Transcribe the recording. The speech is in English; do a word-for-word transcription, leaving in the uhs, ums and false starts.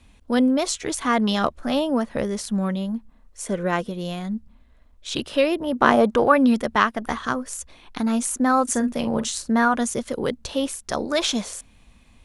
"When Mistress had me out playing with her this morning," said Raggedy Ann, "she carried me by a door near the back of the house, and I smelled something which smelled as if it would taste delicious."